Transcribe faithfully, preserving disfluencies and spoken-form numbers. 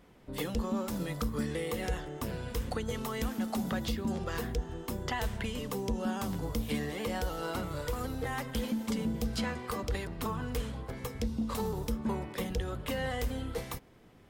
Viungo vimekuelea kwenye moyo na kupa chumba, tabibu wangu elewa. Ona kiti chako peponi, huu upendo gani?